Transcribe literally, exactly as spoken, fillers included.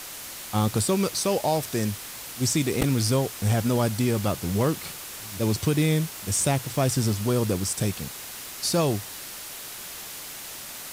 Because uh, so so often we see the end result and have no idea about the work that was put in, the sacrifices as well that was taken. So